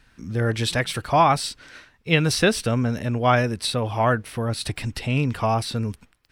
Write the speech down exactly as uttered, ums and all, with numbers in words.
there are just extra costs in the system, and, and why it's so hard for us to contain costs and